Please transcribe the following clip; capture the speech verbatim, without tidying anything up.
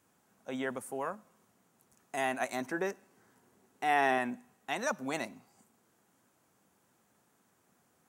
a year before, and I entered it, and I ended up winning.